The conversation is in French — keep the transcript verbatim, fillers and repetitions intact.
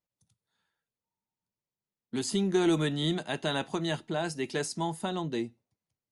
Le single homonyme atteint la première place des classements finlandais.